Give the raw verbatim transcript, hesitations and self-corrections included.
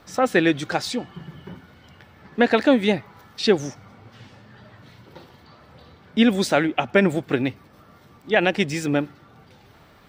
Ça, c'est l'éducation. Mais quelqu'un vient chez vous. Il vous salue, à peine vous prenez. Il y en a qui disent même,